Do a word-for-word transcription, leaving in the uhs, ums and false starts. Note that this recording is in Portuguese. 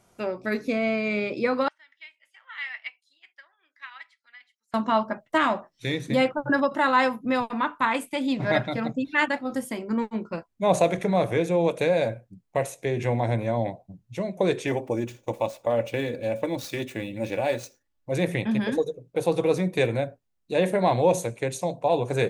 Porque. E eu gosto, porque, sei lá, aqui é tão caótico, né? Tipo, São Paulo, capital. Sim, E aí, sim. quando eu vou pra lá, eu, meu, é uma paz terrível, né? Porque não tem nada acontecendo, nunca. Não, sabe que uma vez eu até participei de uma reunião de um coletivo político que eu faço parte, aí, é, foi num sítio em Minas Gerais, mas enfim, tem pessoas, Uhum. pessoas do Brasil inteiro, né? E aí foi uma moça que é de São Paulo, quer dizer,